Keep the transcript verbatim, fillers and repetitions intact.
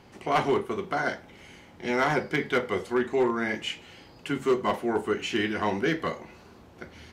plywood for the back. And I had picked up a three quarter inch two foot by four foot sheet at Home Depot.